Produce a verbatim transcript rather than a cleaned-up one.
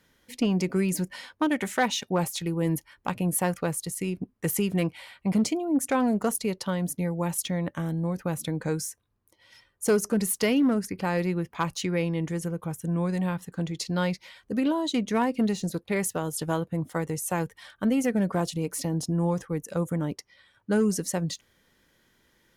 fifteen degrees with moderate to fresh westerly winds backing southwest this, eve- this evening and continuing strong and gusty at times near western and northwestern coasts. So it's going to stay mostly cloudy with patchy rain and drizzle across the northern half of the country tonight. There'll be largely dry conditions with clear spells developing further south, and these are going to gradually extend northwards overnight. Lows of seven to